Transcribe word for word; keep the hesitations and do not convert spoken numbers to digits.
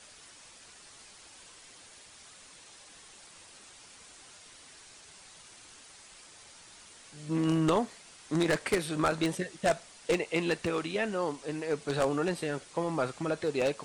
No, mira que eso es más bien, se- o sea, en, en la teoría no, en, eh, pues a uno le enseñan como más como la teoría de